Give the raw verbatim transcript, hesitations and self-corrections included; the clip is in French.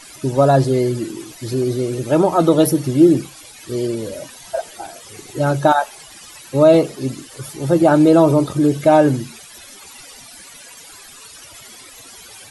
Donc voilà, j'ai j'ai j'ai vraiment adoré cette ville et il y a un cas, ouais, et- en fait il y a un mélange entre le calme